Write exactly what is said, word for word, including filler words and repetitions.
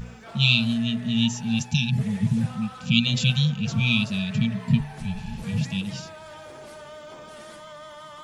Yeah, it, it is it is tough financially as well as uh, trying to cope with, with studies.